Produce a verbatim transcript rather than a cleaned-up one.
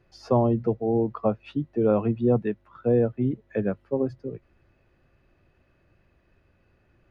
Centre hydrographique de la rivière des Prairies est la foresterie.